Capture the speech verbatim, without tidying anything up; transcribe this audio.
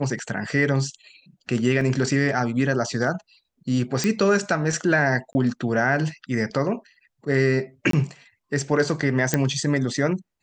extranjeros que llegan inclusive a vivir a la ciudad. Y pues sí, toda esta mezcla cultural y de todo, eh, es por eso que me hace muchísima ilusión